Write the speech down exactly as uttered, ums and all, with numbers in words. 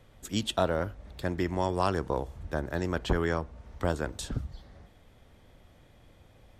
each other can be more valuable than any material present.